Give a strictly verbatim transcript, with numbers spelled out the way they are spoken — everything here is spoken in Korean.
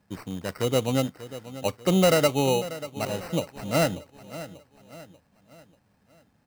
있습니다. 그러다 보면 어떤 나라라고 말할 수는 없지만